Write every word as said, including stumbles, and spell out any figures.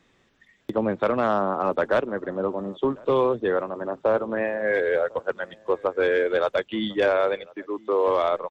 y comenzaron a, a atacarme, primero con insultos, llegaron a amenazarme, a cogerme mis cosas de, de la taquilla del instituto, a romper